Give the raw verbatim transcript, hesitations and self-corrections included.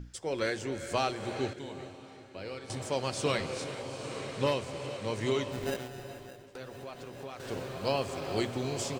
Colégio Vale do Curtume. Maiores informações: nove nove oito zero quatro quatro nove oito um cinco